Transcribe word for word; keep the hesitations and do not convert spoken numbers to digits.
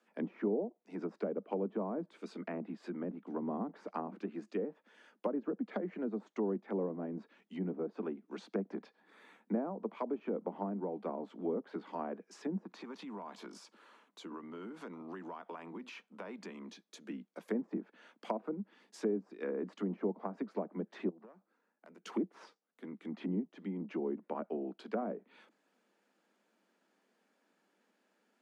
And sure, his estate apologised for some anti-Semitic remarks after his death, but his reputation as a storyteller remains universally respected. Now, the publisher behind Roald Dahl's works has hired sensitivity writers to remove and rewrite language they deemed to be offensive. Puffin says uh, it's to ensure classics like Matilda and the Twits can continue to be enjoyed by all today.